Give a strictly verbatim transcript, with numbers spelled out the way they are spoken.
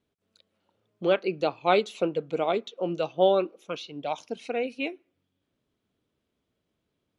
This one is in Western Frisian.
Moat ik de heit fan de breid om de hân fan syn dochter freegje?